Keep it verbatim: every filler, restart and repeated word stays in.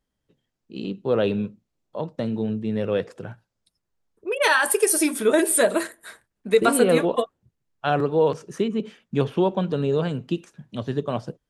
y por ahí obtengo un dinero extra. Mira, así que sos influencer de Sí, algo, pasatiempo. algo, sí, sí, yo subo contenidos en Kicks, no sé si conoces.